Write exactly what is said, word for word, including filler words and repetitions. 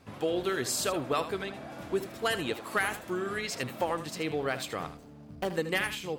Boulder is so welcoming, with plenty of craft breweries and farm-to-table restaurants. And the National